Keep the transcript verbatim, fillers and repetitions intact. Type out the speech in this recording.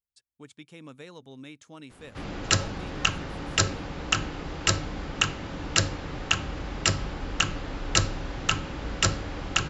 which became available May twenty-fifth.